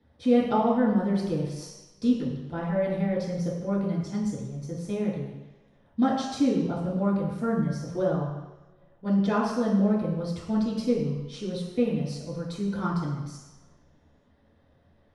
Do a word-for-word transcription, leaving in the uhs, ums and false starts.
She had all her mother's gifts, deepened by her inheritance of Morgan intensity and sincerity, much, too, of the Morgan firmness of will. When Jocelyn Morgan was twenty-two, she was famous over two continents.